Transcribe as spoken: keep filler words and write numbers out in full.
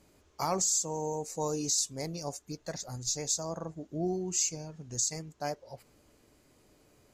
Also voiced many of Peter's ancestors who shared the same type of